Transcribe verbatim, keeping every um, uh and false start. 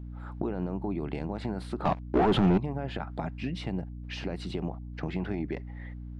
为了能够有连贯性的思考，我会从明天开始啊，把之前的十来期节目重新推一遍。